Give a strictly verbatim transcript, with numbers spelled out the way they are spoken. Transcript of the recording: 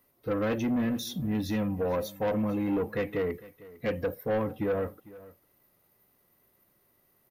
The regiment's museum was formerly located at the Fort York.